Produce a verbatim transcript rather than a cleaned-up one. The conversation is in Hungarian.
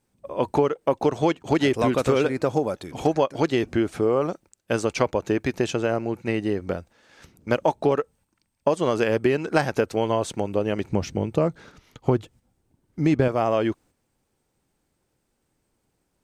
akkor, akkor hogy, hogy épült hát föl? Rita hova tűnt? Hova, hogy épül föl ez a csapatépítés az elmúlt négy évben? Mert akkor azon az é bén lehetett volna azt mondani, amit most mondtak, hogy mi bevállaljuk